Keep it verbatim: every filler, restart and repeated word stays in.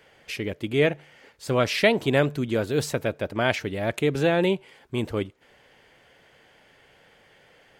ígér. Szóval senki nem tudja az összetettet máshogy elképzelni, mint hogy